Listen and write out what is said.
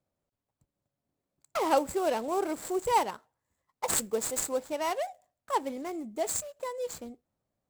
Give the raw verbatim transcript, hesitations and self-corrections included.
Aha tura ur reffut ara. Aseggas-a s wakraren qabel ma nedder s yikanicen.